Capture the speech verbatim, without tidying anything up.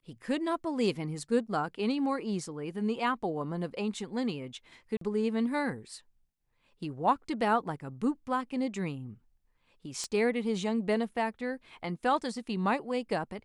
He could not believe in his good luck any more easily than the apple woman of ancient lineage could believe in hers. He walked about like a bootblack in a dream. He stared at his young benefactor and felt as if he might wake up at